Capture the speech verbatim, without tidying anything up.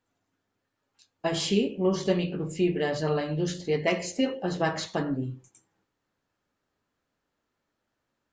Així, l'ús de microfibres en la indústria tèxtil es va expandir.